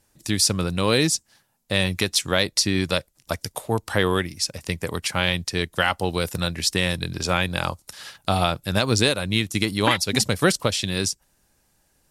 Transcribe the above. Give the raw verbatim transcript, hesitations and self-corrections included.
through some of the noise and gets right to the, like the core priorities, I think, that we're trying to grapple with and understand in design now. Uh, and that was it. I needed to get you on. So I guess my first question is,